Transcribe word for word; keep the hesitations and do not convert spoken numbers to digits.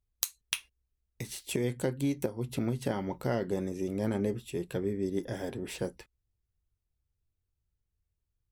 Ekicweka giitaho kimwe kya mukaaga nizingana n'ebicweka bibiri ahari bishatu.